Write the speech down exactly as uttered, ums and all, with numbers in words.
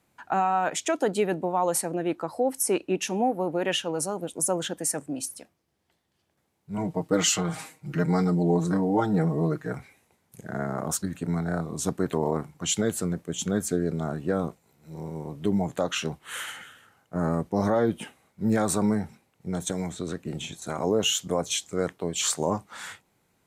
Що тоді відбувалося в Новій Каховці і чому ви вирішили залишитися в місті? Ну, по-перше, для мене було здивування велике, оскільки мене запитували, почнеться, не почнеться війна. Я ну, думав так, що пограють м'язами і на цьому все закінчиться. Але ж двадцять четвертого числа